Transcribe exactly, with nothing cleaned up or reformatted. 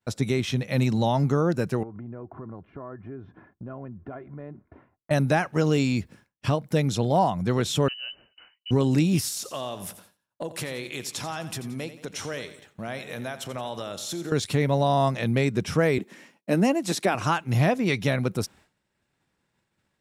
investigation any longer, that there will be no criminal charges, no indictment. And that really helped things along. There was sort of release of, okay, it's time to make the trade, right? And that's when all the suitors came along and made the trade. And then it just got hot and heavy again with the